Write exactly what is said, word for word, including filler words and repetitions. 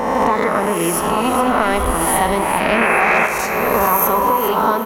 Starter unreleased twenty twenty-five from seven A M. Also fully